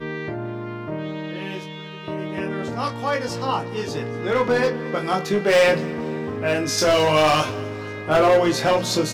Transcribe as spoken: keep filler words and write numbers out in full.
It's not quite as hot, is it? A little bit, but not too bad. And so uh, that always helps us.